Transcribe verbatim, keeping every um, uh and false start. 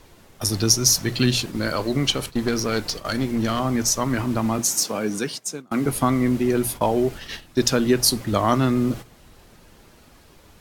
Also, das ist wirklich 'ne Errungenschaft, die wir seit einigen Jahren jetzt haben. Wir haben damals zweisechzehn angefangen im D L V detailliert zu planen.